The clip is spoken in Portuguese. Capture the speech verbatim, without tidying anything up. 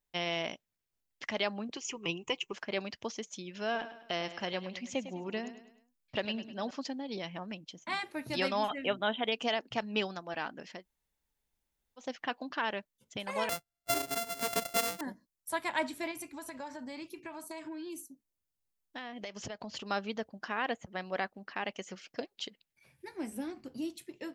é, ficaria muito ciumenta, tipo, ficaria muito possessiva, é, ficaria muito insegura. Pra mim, não funcionaria, realmente, assim. É, porque E eu daí não, você. eu não acharia que era que é meu namorado. Eu acharia que você ficar com o cara, sem namorar. Só que a diferença é que você gosta dele e que pra você é ruim isso. É, daí você vai construir uma vida com o cara, você vai morar com o cara que é seu ficante. Não, exato. E aí, tipo, eu,